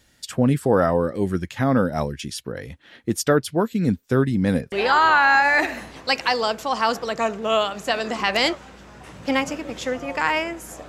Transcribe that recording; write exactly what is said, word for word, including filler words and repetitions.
twenty-four hour over-the-counter allergy spray. It starts working in thirty minutes. We are! Like, I loved Full House, but like, I love Seventh Heaven. Can I take a picture with you guys?